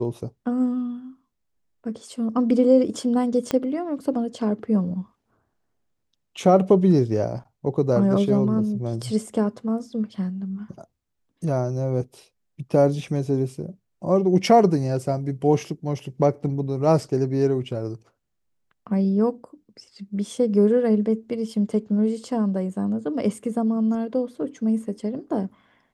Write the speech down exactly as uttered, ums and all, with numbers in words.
olsa. Aa, bak hiç olmaz. Ama birileri içimden geçebiliyor mu yoksa bana çarpıyor mu? Çarpabilir ya. O kadar Ay da o şey zaman olmasın hiç bence. riske atmazdım kendimi. Yani evet. Bir tercih meselesi. Orada uçardın ya sen, bir boşluk boşluk baktın, bunu rastgele bir yere uçardın. Ay yok, bir şey görür elbet biri. Şimdi teknoloji çağındayız, anladın mı? Eski zamanlarda olsa uçmayı seçerim de.